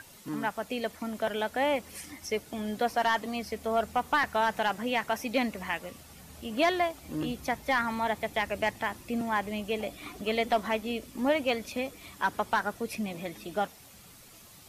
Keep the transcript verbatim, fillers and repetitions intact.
हमरा पति ले फोन करलकै से दोसर आदमी से तोहर पापा का तोरा भैया का एक्सीडेंट भए गेल ई गेले ई चाचा हमारा चाचा के बेटा तीनों आदमी गेले गेले तो भाईजी मर गेल छे आ पापा का कुछ नहीं भेल छी।